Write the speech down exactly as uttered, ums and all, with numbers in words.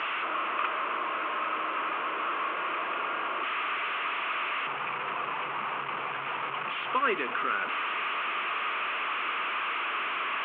Spider crab.